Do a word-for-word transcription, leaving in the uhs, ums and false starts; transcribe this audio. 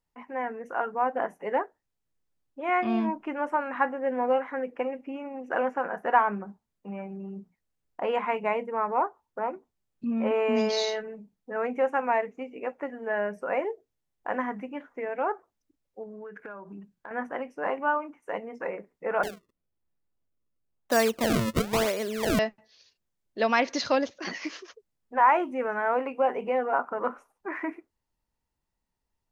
احنا بنسأل بعض أسئلة، يعني امم. ممكن مثلا نحدد الموضوع اللي احنا بنتكلم فيه، نسأل مثلا أسئلة عامة، يعني أي حاجة عادي مع بعض. تمام. امم، ماشي. إيه، لو انتي مثلا معرفتيش إجابة السؤال، أنا هديكي اختيارات وتجاوبي. أنا أسألك سؤال بقى وانتي تسألني سؤال، ايه رأيك؟ طيب تمام. طب ال... لو معرفتش خالص؟ لا عادي، ما أنا هقولك بقى الإجابة بقى خلاص.